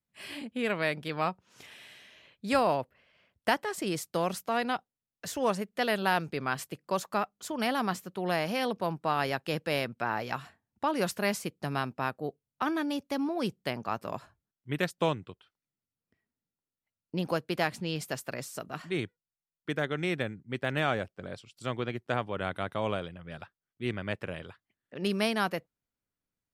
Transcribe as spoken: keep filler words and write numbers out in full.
Hirveän kiva. Joo, tätä siis torstaina suosittelen lämpimästi, koska sun elämästä tulee helpompaa ja kepeämpää ja paljon stressittömämpää, kun anna niiden muitten kato. Mites tontut? Niin kuin, että pitääkö niistä stressata? Niin, pitääkö niiden, mitä ne ajattelee susta? Se on kuitenkin tähän vuoden aika aika oleellinen vielä, viime metreillä. Niin meinaat, että